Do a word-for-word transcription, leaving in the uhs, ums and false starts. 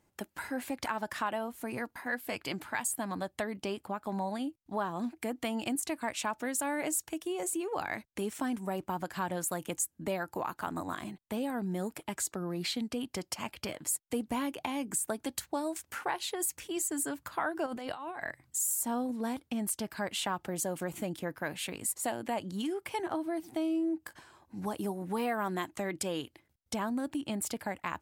The perfect avocado for your perfect impress them on the third date guacamole? Well, good thing Instacart shoppers are as picky as you are. They find ripe avocados like it's their guac on the line. They are milk expiration date detectives. They bag eggs like the twelve precious pieces of cargo they are. So let Instacart shoppers overthink your groceries so that you can overthink what you'll wear on that third date. Download the Instacart app